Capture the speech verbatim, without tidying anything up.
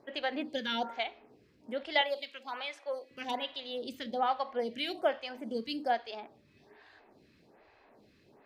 प्रतिबंधित पदार्थ है, जो खिलाड़ी अपने परफॉर्मेंस को बढ़ाने के लिए इस दवाओं का प्र प्रयोग करते हैं, उसे डोपिंग कहते हैं।